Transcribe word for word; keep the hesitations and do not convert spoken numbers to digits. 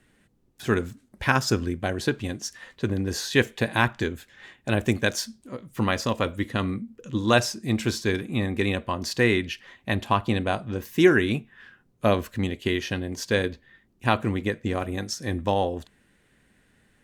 sort of passively by recipients to then this shift to active. And I think that's, for myself, I've become less interested in getting up on stage and talking about the theory of communication. Instead, how can we get the audience involved?